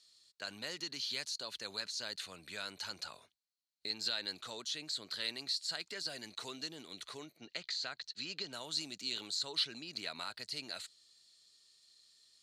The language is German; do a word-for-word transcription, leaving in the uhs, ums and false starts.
Dann melde dich jetzt auf der Website von Björn Tantau. In seinen Coachings und Trainings zeigt er seinen Kundinnen und Kunden exakt, wie genau sie mit ihrem Social-Media-Marketing erfolgreich